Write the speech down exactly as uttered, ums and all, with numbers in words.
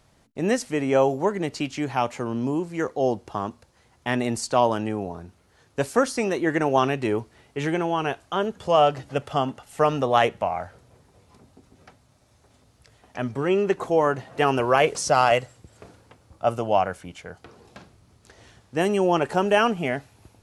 In this video, we're going to teach you how to remove your old pump and install a new one. The first thing that you're going to want to do is you're going to want to unplug the pump from the light bar and bring the cord down the right side of the water feature. Then you'll want to come down here